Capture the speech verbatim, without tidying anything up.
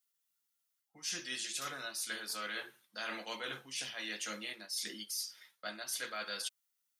هوش دیجیتال نسل هزاره در مقابل هوش هیجانی نسل ایکس و نسل بعد از